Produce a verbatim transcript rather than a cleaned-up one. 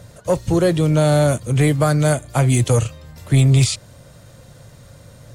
oppure di un Ray-Ban Aviator, quindi